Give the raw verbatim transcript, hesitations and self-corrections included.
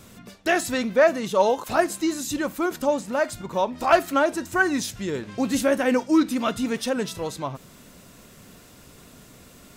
Deswegen werde ich auch, falls dieses Video fünftausend Likes bekommt, Five Nights at Freddy's spielen. Und ich werde eine ultimative Challenge draus machen.